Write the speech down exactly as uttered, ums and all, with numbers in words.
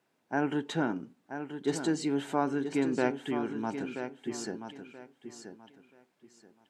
I'll return, I'll return, just as your father came back to your mother, he said.